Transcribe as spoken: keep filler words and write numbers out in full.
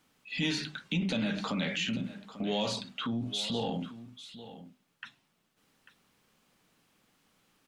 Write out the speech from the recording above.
His internet connection was too slow.